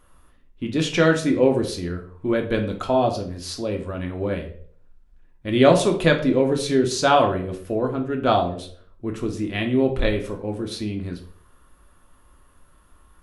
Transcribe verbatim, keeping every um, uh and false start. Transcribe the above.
He discharged the overseer who had been the cause of his slave running away. And he also kept the overseer's salary of four hundred dollars, which was the annual pay for overseeing his